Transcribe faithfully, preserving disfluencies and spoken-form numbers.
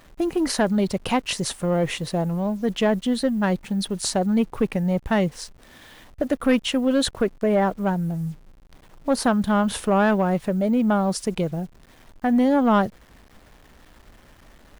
Thinking suddenly to catch this ferocious animal, the judges and matrons would suddenly quicken their pace, but the creature would as quickly outrun them, or sometimes fly away for many miles together, and then alight